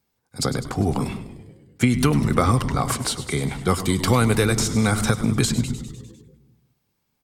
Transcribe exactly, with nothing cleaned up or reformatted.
Seine Poren. Wie dumm, überhaupt laufen zu gehen. Doch die Träume der letzten Nacht hatten bis in die...